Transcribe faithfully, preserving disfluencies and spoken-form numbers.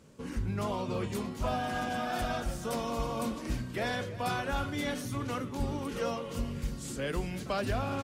No doy un paso, que para mí es un orgullo ser un payaso.